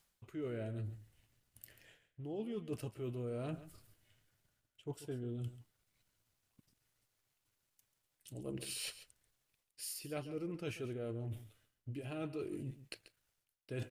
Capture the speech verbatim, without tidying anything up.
Tapıyor yani. Ne oluyordu da tapıyordu o ya? Çok seviyordu. Olabilir. Silahlarını taşıdı galiba. Bir, ha, da,